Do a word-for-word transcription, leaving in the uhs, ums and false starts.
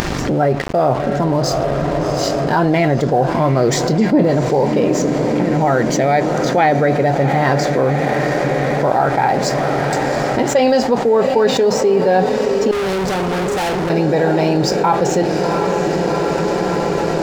like, oh, it's almost unmanageable almost to do it in a full case. It's kind of hard. So I, that's why I break it up in halves for for archives. And same as before, of course, you'll see the team names on one side, winning bidder names opposite